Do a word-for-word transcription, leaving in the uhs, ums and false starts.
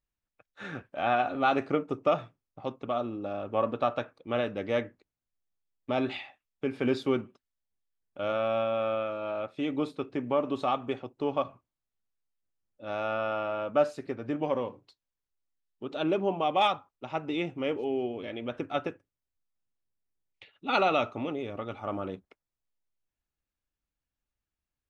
آه، بعد كريمة الطهي تحط بقى البهارات بتاعتك: مرق دجاج، ملح، فلفل اسود. آه في جوزة الطيب برضو ساعات بيحطوها. آه بس كده، دي البهارات. وتقلبهم مع بعض لحد ايه ما يبقوا، يعني ما تبقى تت... لا لا لا، كمون ايه يا راجل، حرام عليك.